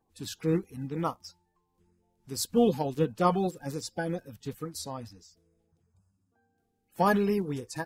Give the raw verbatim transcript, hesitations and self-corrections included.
to screw in the nut. The spool holder doubles as a spanner of different sizes. Finally, we attach